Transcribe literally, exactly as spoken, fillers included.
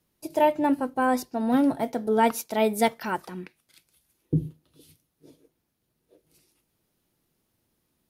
Тетрадь нам попалась, по-моему, это была тетрадь закатом.